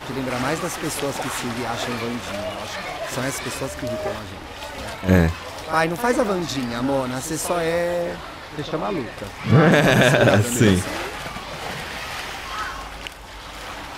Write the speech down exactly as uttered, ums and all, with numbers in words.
De lembrar mais das pessoas que se acham Wandinha. Eu acho que são essas pessoas que irritam a gente. É. Ai, não faz a Wandinha, Mona. Você só é... Você chama a Luca. Sim.